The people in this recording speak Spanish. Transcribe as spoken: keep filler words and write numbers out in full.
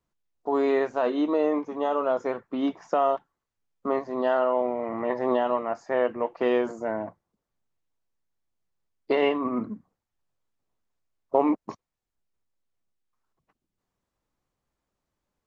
Pues ahí me enseñaron a hacer pizza, me enseñaron, me enseñaron a hacer lo que es eh, em, com-